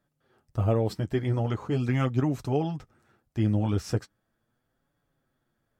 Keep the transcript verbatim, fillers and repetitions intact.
Det här avsnittet innehåller skildringar av grovt våld. Det innehåller sex